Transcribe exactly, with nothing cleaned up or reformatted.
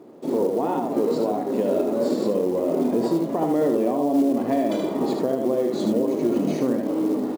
For a while, looks like, uh, so uh, this is primarily all I'm going to have is crab legs, some oysters, and shrimp.